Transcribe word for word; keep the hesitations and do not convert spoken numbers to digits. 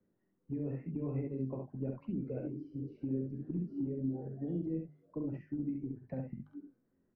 yoherezwa kujya kwiga icyiciro gikurikiye mu rwunge rw'amashuri i Butare.